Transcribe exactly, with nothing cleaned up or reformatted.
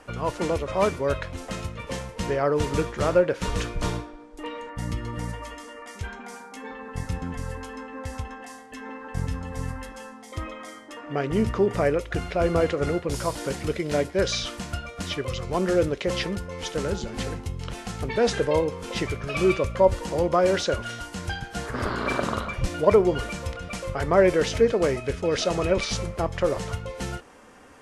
an awful lot of hard work. The arrows looked rather different. My new co-pilot could climb out of an open cockpit looking like this. She was a wonder in the kitchen, still is actually, and best of all, she could remove a prop all by herself. What a woman! I married her straight away before someone else snapped her up.